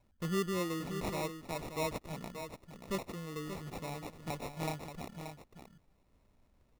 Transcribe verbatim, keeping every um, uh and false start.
Behavioral illusion solved past dog tennis. Testing illusion solved past past tense.